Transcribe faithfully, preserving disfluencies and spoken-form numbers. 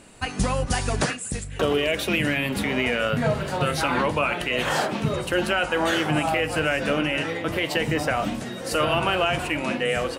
So we actually ran into the, uh, the some robot kids. Turns out they weren't even the kids that I donated. Okay, check this out. So on my live stream one day, I was